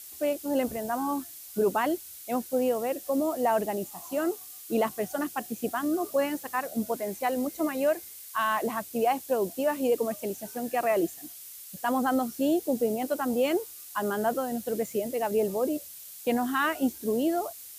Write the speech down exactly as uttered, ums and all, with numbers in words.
proyectos del Emprendamos grupal hemos podido ver cómo la organización y las personas participando pueden sacar un potencial mucho mayor a las actividades productivas y de comercialización que realizan. Estamos dando así cumplimiento también al mandato de nuestro presidente Gabriel Boric, que nos ha instruido